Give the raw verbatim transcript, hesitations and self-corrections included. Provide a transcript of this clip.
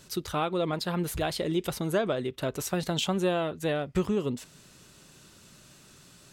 zu tragen oder manche haben das Gleiche erlebt, was man selber erlebt hat. Das fand ich dann schon sehr, sehr berührend.